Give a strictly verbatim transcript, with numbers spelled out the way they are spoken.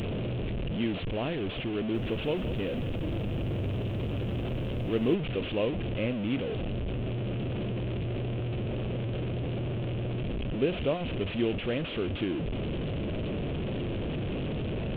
Use pliers to remove the float pin. Remove the float and needle. Lift off the fuel transfer tube.